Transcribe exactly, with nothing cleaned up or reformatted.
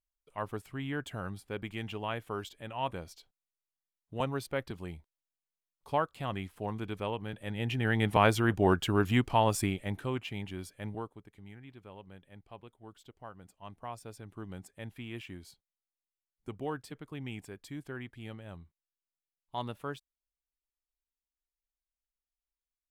are for three-year terms that begin July first and August first, respectively. Clark County formed the Development and Engineering Advisory Board to review policy and code changes and work with the Community Development and Public Works Departments on process improvements and fee issues. The board typically meets at two thirty p m On the first